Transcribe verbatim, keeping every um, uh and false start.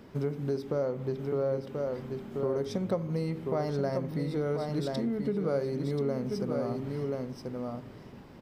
Dispatch, dispatch, dispatch. Production company, Fine Line Features, distributed by New Line Cinema.